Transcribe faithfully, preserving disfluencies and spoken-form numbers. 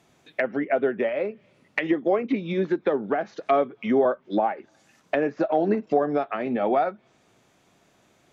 every other day, and you're going to use it the rest of your life. And it's the only formula I know of